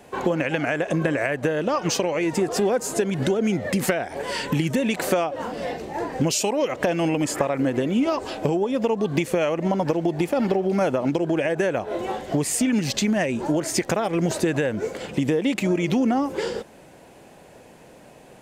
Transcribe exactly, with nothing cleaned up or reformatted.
ونعلم على أن العدالة مشروعيتها تستمدها من الدفاع، لذلك فمشروع قانون المسطرة المدنية هو يضرب الدفاع، ولما نضرب الدفاع نضرب ماذا؟ نضرب العدالة والسلم الاجتماعي والاستقرار المستدام، لذلك يريدون